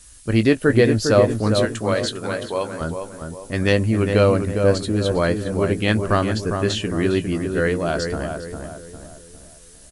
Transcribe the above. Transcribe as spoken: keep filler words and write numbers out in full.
But he did forget, he did himself, forget himself once or twice within a twelve-month, and then he would and go and confess to his wife and would again promise that this should really be the very last time.